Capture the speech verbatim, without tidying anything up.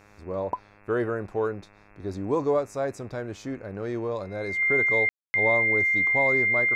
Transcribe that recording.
as well. Very, very important, because you will go outside sometime to shoot. I know you will, and that is critical, along with the quality of microphone.